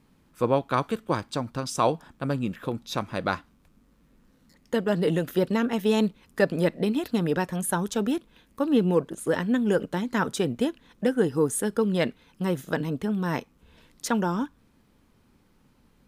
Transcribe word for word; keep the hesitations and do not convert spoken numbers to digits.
và báo cáo kết quả trong tháng sáu năm hai nghìn không trăm hai mươi ba. Tập đoàn Điện lực Việt Nam E V N cập nhật đến hết ngày mười ba tháng sáu cho biết có mười một dự án năng lượng tái tạo chuyển tiếp đã gửi hồ sơ công nhận ngày vận hành thương mại. Trong đó,